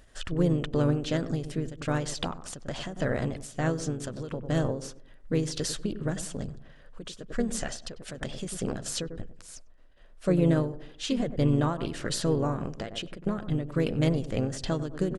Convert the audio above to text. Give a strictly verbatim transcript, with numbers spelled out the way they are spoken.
wind blowing gently through the dry stalks of the heather and its thousands of little bells raised a sweet rustling, which the princess took for the hissing of serpents. For, you know, she had been naughty for so long that she could not in a great many things tell the good